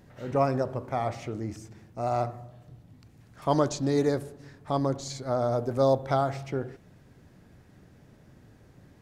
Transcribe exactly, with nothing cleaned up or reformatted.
drawing up a pasture lease. Uh, how much native, how much uh, developed pasture.